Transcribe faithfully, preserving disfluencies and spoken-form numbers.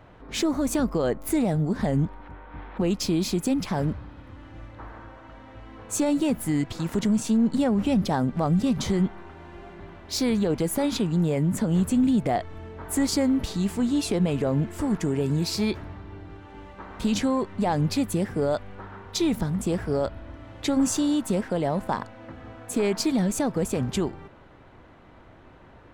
术后效果自然无痕，维持时间长。西安叶子皮肤中心业务院长王艳春是有着三十余年从医经历的资深皮肤医学美容副主任医师，提出养治结合、治防结合、中西医结合疗法，且治疗效果显著。